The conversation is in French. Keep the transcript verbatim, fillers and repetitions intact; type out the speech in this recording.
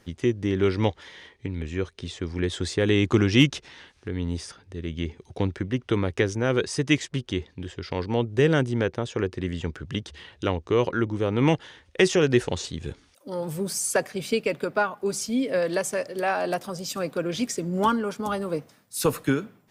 des logements. Une mesure qui se voulait sociale et écologique. Le ministre délégué au compte public, Thomas Cazenave, s'est expliqué de ce changement dès lundi matin sur la télévision publique. Là encore, le gouvernement est sur la défensive. Vous sacrifiez quelque part aussi euh, la, la, la transition écologique, c'est moins de logements rénovés. Sauf que